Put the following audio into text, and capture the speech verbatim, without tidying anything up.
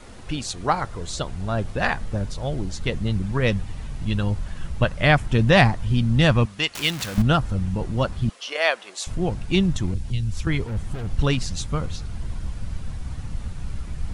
piece of rock or something like that. That's always getting into bread, you know. But after that, he never bit into nothing but what he jabbed his fork into it in three or four places first.